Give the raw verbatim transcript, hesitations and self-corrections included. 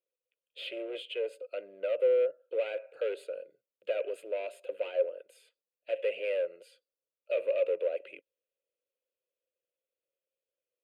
She was just another black person that was lost to violence at the hands of other black people.